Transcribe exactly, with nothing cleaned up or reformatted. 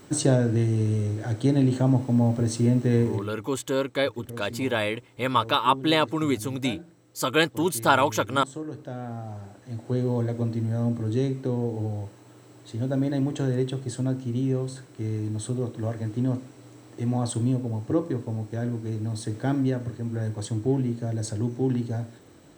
de a quién elijamos como presidente. Roller coaster काय उदकाची ride हें म्हाका आपलें आपूण वेंचूंक दी. सगळें तूंच थारावंक शकना. Solo está en juego la continuidad de un proyecto o sino también hay muchos derechos que son adquiridos que nosotros los argentinos hemos asumido como propios, como que algo que no se cambia, por ejemplo, la educación pública, la salud pública.